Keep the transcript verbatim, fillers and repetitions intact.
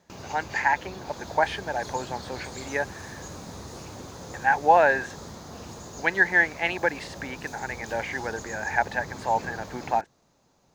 unpacking of the question that I posed on social media, and that was, when you're hearing anybody speak in the hunting industry, whether it be a habitat consultant, a food plot